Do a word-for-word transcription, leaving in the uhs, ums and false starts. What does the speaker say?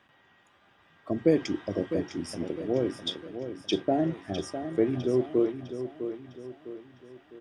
Compared to other countries in the world, Japan has very low per